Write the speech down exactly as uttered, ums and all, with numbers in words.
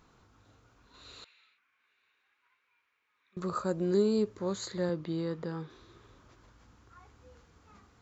выходные после обеда